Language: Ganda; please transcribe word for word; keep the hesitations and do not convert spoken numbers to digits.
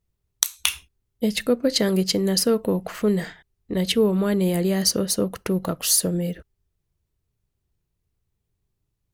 Ekikopo kyange kye nasooka okufuna nakiwa omwana eyali asoose okutuuka ku ssomero.